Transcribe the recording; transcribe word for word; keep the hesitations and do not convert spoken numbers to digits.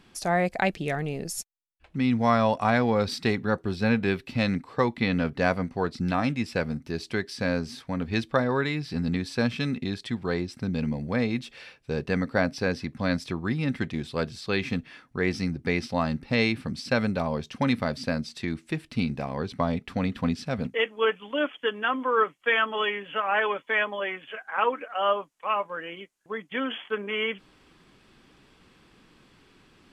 Starek I P R News. Meanwhile, Iowa State Representative Ken Crokin of Davenport's ninety-seventh District says one of his priorities in the new session is to raise the minimum wage. The Democrat says he plans to reintroduce legislation raising the baseline pay from seven dollars and twenty-five cents to fifteen dollars by twenty twenty-seven. It would lift a number of families, Iowa families, out of poverty, reduce the need